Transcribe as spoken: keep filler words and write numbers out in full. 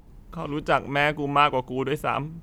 เขารู้จักแม่กูมากกว่ากูด้วยซ้ำ